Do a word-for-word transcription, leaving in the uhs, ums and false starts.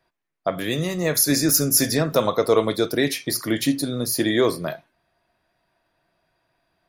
Обвинение в связи с инцидентом, о котором идет речь, исключительно серьезное.